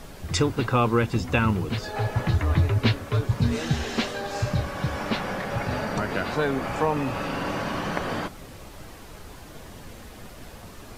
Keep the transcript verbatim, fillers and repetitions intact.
Tilt the carburetors downwards. Okay. So from